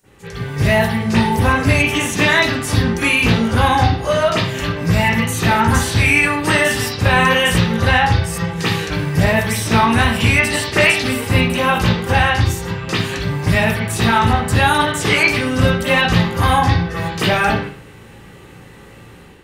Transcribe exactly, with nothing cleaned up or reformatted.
Every move I make is able to be alone. Oh, and every time I see you, it's as bad as it lasts. And every song I hear just makes me think of the past. And every time I'm down, I take a look at my own. Got